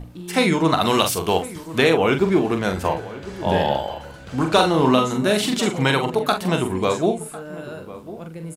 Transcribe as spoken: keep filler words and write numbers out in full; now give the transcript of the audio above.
퇴율은 안 올랐어도 내 월급이 오르면서 어, 물가는 올랐는데 실질 구매력은 똑같음에도 불구하고